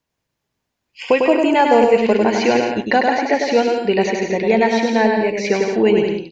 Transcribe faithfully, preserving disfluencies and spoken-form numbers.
Fue coordinador de formación y capacitación de la Secretaría Nacional de Acción Juvenil.